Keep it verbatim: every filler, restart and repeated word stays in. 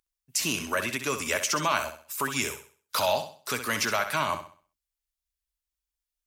Team ready to go the extra mile for you. Call, click Grainger dot com,